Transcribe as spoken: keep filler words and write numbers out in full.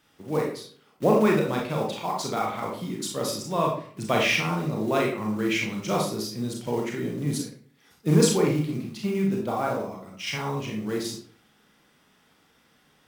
ways. One way that Michael talks about how he expresses love is by shining a light on racial injustice in his poetry and music. In this way, he can continue the dialogue on challenging race,